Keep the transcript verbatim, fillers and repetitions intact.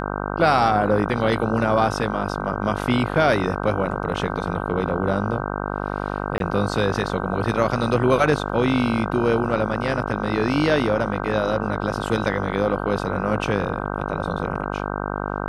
Claro, y tengo ahí como una base más, más, más fija y después, bueno, proyectos en los que voy laburando. Entonces eso, como que estoy trabajando en dos lugares. Hoy tuve uno a la mañana hasta el mediodía y ahora me queda dar una clase suelta que me quedó los jueves a la noche hasta las once de la noche.